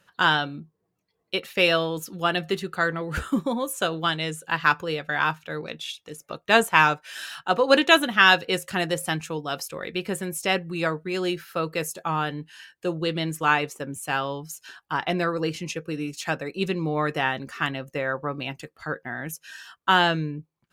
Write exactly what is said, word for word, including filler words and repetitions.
Um, it fails one of the two cardinal rules. So one is a happily ever after, which this book does have. Uh, but what it doesn't have is kind of the central love story, because instead we are really focused on the women's lives themselves uh, and their relationship with each other, even more than kind of their romantic partners. Um,